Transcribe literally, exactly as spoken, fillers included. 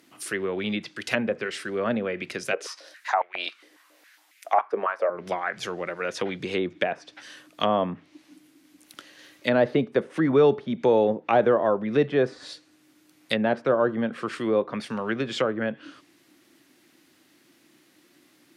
free will. We need to pretend that there's free will anyway, because that's how we optimize our lives or whatever. That's how we behave best. Um, and I think the free will people either are religious, and that's their argument for free will. It comes from a religious argument,